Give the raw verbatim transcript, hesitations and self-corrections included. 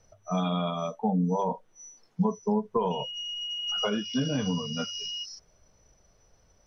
あ今後もっともっと計り知れないものになっていく。